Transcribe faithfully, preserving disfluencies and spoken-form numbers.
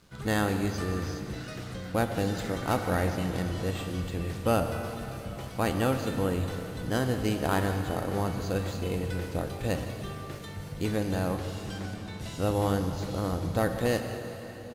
now uses weapons from Uprising in addition to his bow. Quite noticeably, none of these items are ones associated with Dark Pit, even though the ones, um, Dark Pit